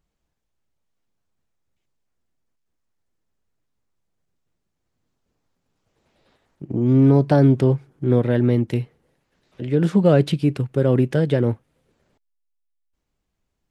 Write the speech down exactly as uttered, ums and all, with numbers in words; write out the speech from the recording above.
No tanto, no realmente. Yo los jugaba de chiquito, pero ahorita ya no.